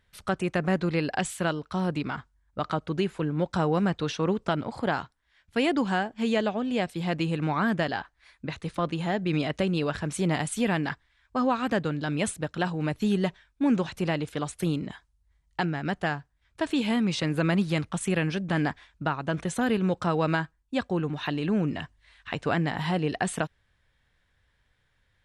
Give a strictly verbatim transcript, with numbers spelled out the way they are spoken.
صفقة تبادل الأسرى القادمة، وقد تضيف المقاومة شروطاً أخرى، فيدها هي العليا في هذه المعادلة باحتفاظها ب مئتين وخمسين أسيراً، وهو عدد لم يسبق له مثيل منذ احتلال فلسطين. أما متى؟ ففي هامش زمني قصير جدا بعد انتصار المقاومة، يقول محللون، حيث أن أهالي الأسرى